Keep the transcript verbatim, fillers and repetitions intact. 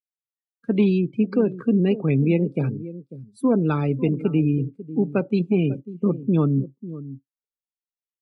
คดีที่เกิดขึ้นในแขวงเวียงจันทน์ส่วนหลายเป็นคดีอุบัติเหตุรถยนต์